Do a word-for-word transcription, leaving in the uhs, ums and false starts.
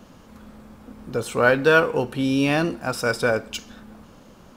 That's right there, O P E N S S H.